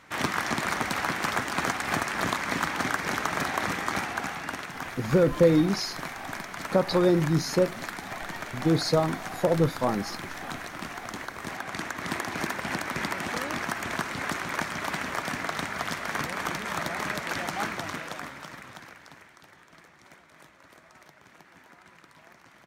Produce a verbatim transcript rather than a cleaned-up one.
The Pays, quatre-vingt-dix-sept deux cents Fort-de-France.